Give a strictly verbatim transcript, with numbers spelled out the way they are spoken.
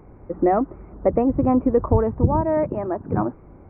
No. But thanks again to the coldest water, and let's get on with